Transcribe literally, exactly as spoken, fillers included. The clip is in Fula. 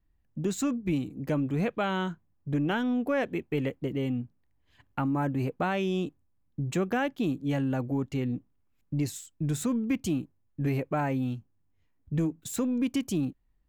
Du subbi ngam du heɓa du nangoya ɓiɓɓe leɗɗe ɗen, amma du heɓaayi jogaaki yalla gootel. Du subbiti du heɓaayi. Du subbititi